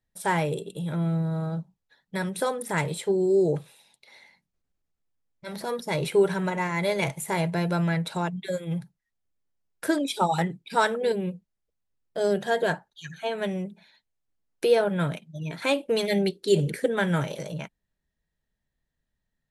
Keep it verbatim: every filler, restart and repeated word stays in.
ใส่เอ่อน้ำส้มสายชูน้ำส้มสายชูธรรมดาเนี่ยแหละใส่ไปประมาณช้อนหนึ่งครึ่งช้อนช้อนหนึ่งเออถ้าแบบอยากให้มันเปรี้ยวหน่อยอะไรเงี้ยให้มีมันมีกลิ่นขึ้นมาหน่อยอะไรเงี้ย